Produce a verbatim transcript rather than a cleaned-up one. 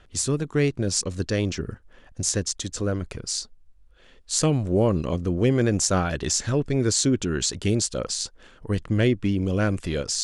He saw the greatness of the danger and said to Telemachus, "Some one of the women inside is helping the suitors against us, or it may be Melanthius,